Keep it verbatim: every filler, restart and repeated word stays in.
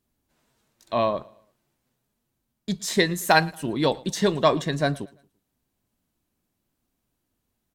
呃一千三左右，一千五到一千三左右。